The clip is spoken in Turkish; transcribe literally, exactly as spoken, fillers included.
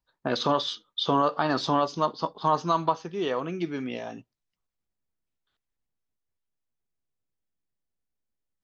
Yani sonra sonra aynen sonrasında so- sonrasından bahsediyor ya, onun gibi mi yani?